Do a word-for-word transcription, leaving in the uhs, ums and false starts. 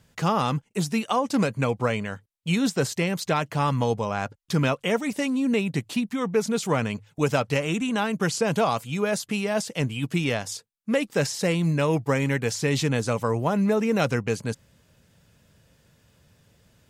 com is the ultimate no-brainer. Use the Stamps dot com mobile app to mail everything you need to keep your business running with up to eighty-nine percent off U S P S and U P S. Make the same no-brainer decision as over one million other businesses.